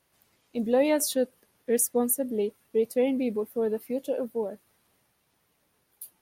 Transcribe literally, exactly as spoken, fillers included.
Employers should responsibly retrain people for the future of work.